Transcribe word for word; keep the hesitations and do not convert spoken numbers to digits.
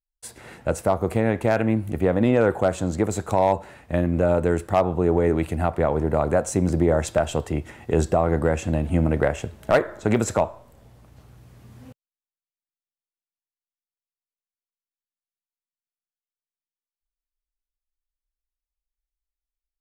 That's Falco Canine Academy. If you have any other questions, give us a call, and uh, there's probably a way that we can help you out with your dog. That seems to be our specialty, is dog aggression and human aggression. All right, so give us a call.